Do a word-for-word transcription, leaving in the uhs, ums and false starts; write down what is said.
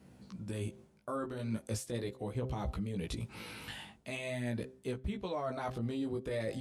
the urban aesthetic or hip hop community. And if people are not familiar with that,